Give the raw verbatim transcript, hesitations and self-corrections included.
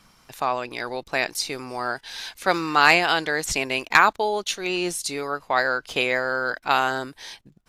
The following year we'll plant two more. From my understanding, apple trees do require care. Um,